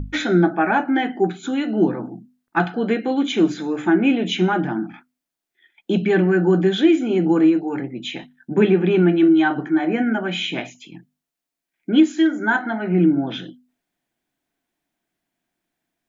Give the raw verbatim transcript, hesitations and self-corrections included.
на парадное купцу Егорову, откуда и получил свою фамилию Чемоданов. И первые годы жизни Егора Егоровича были временем необыкновенного счастья. Ни сын знатного вельможи,